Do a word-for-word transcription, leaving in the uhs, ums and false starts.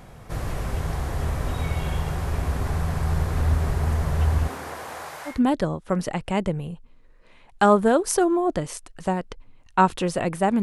Medal from the academy, although so modest that after the examination